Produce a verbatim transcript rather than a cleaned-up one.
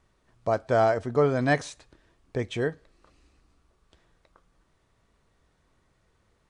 But uh, if we go to the next picture,